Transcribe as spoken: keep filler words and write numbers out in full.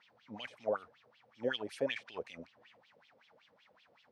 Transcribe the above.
much more nearly finished looking.